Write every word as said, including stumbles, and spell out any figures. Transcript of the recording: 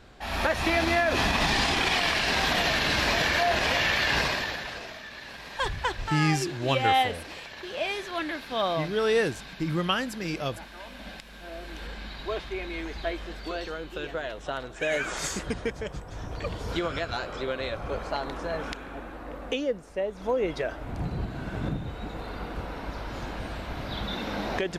S T M U! He's wonderful. Yes, he is wonderful. He really is. He reminds me of... Worst D M U is Faces, worst your own third rail, Simon Says. You won't get that because you weren't here, but Simon Says. Ian Says Voyager. Good to